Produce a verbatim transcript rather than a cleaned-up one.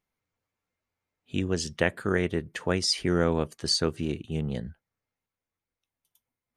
He was decorated twice Hero of the Soviet Union.